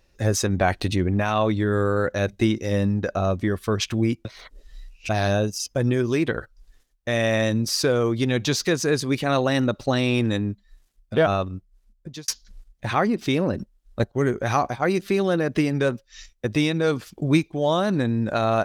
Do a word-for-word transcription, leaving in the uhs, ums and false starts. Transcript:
has impacted you. And now you're at the end of your first week as a new leader. And so, you know, just as, as we kind of land the plane and yeah. um, just how are you feeling? Like, what? How how are you feeling at the end of at the end of week one, and uh,